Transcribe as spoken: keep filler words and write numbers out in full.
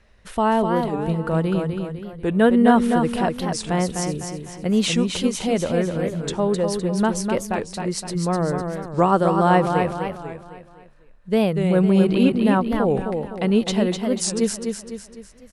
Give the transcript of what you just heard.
Firewood had been got in, but not enough for the captain's fancy, and he shook his head over it and told us we must get back to this tomorrow, rather lively. Then, when we had eaten our pork, and each had a good stiff